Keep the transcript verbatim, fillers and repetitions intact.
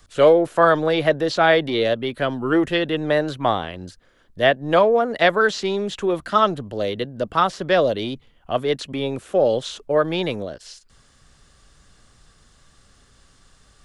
So firmly had this idea become rooted in men's minds that no one ever seems to have contemplated the possibility of its being false or meaningless.